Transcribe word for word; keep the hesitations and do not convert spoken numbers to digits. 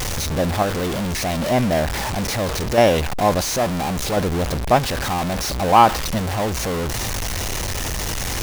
Then hardly anything in there, until today, all of a sudden I'm flooded with a bunch of comments, a lot in held for